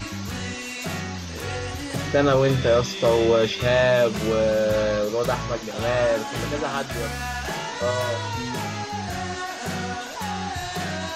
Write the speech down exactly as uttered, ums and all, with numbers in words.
انا وانت يا اسطى وشهاب والواد احمد جمال كنا كذا حد يا اسطى. اه